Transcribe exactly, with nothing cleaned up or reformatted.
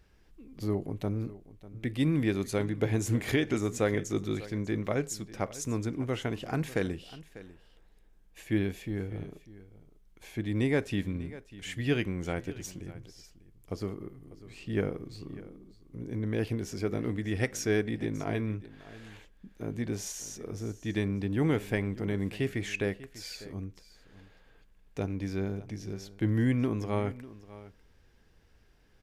So, und dann beginnen wir sozusagen wie bei Hänsel und Gretel sozusagen jetzt so durch den, den Wald zu tapsen und sind unwahrscheinlich anfällig für, für, für die negativen, schwierigen Seite des Lebens. Also hier so, in dem Märchen ist es ja dann irgendwie die Hexe, die den einen, die das, also die den, den Junge fängt und in den Käfig steckt, und dann diese, dieses Bemühen unserer